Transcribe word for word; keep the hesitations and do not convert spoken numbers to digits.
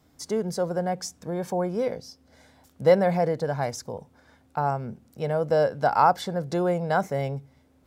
students over the next three or four years. Then they're headed to the high school. Um, you know, the, the option of doing nothing